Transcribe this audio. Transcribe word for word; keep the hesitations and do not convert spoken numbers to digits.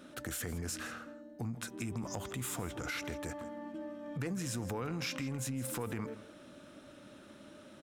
Gefängnis und eben auch die Folterstätte. Wenn Sie so wollen, stehen Sie vor dem